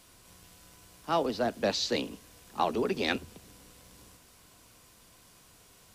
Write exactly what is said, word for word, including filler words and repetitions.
How is that best seen? I'll do it again.